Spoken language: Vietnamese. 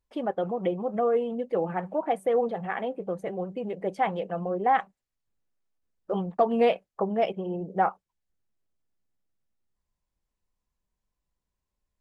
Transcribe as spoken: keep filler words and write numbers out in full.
khi mà tớ một đến một nơi như kiểu Hàn Quốc hay Seoul chẳng hạn ấy, thì tớ sẽ muốn tìm những cái trải nghiệm nó mới lạ. Ừ, công nghệ công nghệ thì đó.